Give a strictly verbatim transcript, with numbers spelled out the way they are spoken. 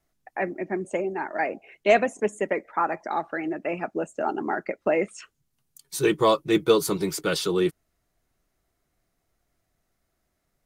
if I'm saying that right. They have a specific product offering that they have listed on the marketplace. So they brought, they built something specially.